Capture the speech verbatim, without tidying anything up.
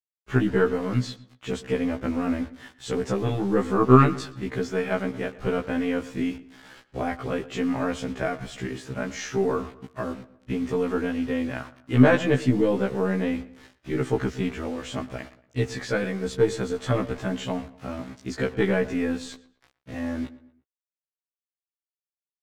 pretty bare bones, just getting up and running. So it's a little reverberant because they haven't yet put up any of the blacklight Jim Morrison tapestries that I'm sure are being delivered any day now. Imagine, if you will, that we're in a beautiful cathedral or something. It's exciting. The space has a ton of potential. Um, he's got big ideas, and